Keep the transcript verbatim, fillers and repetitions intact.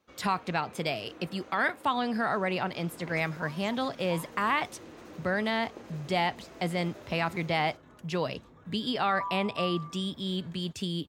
talked about today. If you aren't following her already on Instagram, her handle is at Bernadebt, as in pay off your debt, joy. B E R N A D E B T